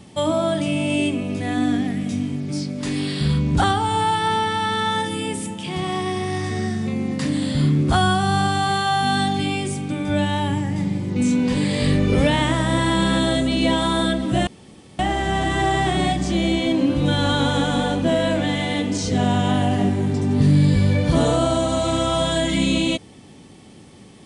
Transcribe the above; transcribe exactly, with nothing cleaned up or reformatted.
Falling nights, all is calm, all is bright, round yon virgin mother and child.